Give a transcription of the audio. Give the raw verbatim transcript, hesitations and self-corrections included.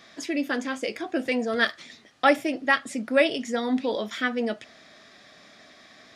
That's really fantastic. A couple of things on that. I think that's a great example of having a